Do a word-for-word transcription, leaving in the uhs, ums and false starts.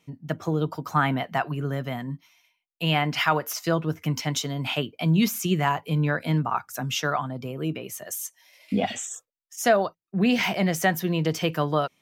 the political climate that we live in and how it's filled with contention and hate. And you see that in your inbox, I'm sure, on a daily basis. Yes. So we, in a sense, we need to take a look